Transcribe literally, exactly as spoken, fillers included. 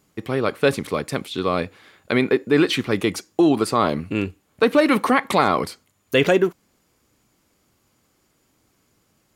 They play like thirteenth of July, tenth of July. I mean, they, they literally play gigs all the time. Mm. They played with Crack Cloud. They played with...